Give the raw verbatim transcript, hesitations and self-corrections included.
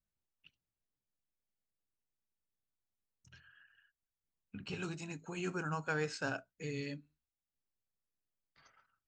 ¿Qué es lo que tiene cuello pero no cabeza? Eh,